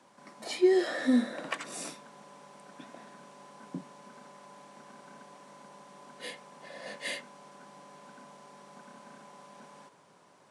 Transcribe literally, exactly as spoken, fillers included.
Phew.